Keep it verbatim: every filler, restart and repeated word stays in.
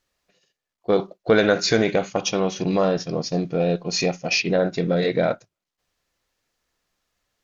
Que- quelle nazioni che affacciano sul mare sono sempre così affascinanti e variegate.